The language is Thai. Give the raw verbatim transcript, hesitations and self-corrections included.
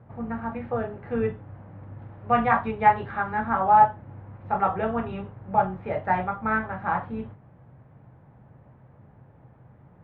คุณนะคะพี่เฟิร์นคือบอลอยากยืนยันอีกครั้งนะคะว่าสำหรับเรื่องวันนี้บอลเสียใจมากๆนะคะที่